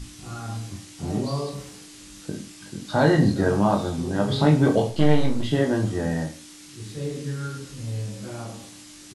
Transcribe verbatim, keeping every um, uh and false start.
Allah. Karadeniz diyorum abi ben bunu ya. Bu sanki bir ot yemeği gibi bir şeye benziyor yani. You say it here in about